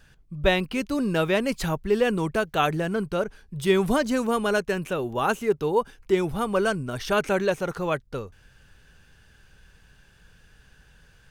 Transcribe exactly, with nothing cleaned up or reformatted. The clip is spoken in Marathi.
बँकेतून नव्याने छापलेल्या नोटा काढल्यानंतर जेव्हा जेव्हा मला त्यांचा वास येतो तेव्हा मला नशा चढल्यासारखं वाटतं.